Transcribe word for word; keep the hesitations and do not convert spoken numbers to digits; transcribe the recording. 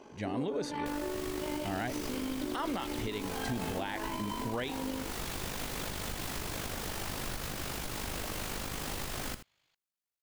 John Lewis again. All right. I'm not hitting to black great.